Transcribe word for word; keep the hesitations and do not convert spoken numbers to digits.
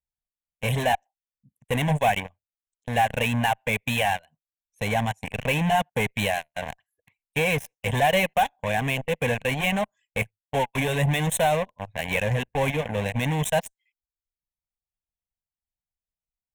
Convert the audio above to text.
Es la, tenemos varios. La reina pepiada. Se llama así, reina pepiada. ¿Qué es? Es la arepa, obviamente, pero el relleno es pollo desmenuzado. O sea, hierves el pollo, lo desmenuzas